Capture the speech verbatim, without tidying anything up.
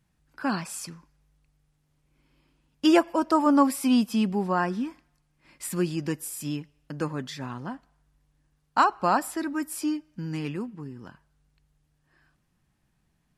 Касю. І як ото воно в світі й буває, своїй дочці догоджала, а пасербиці не любила.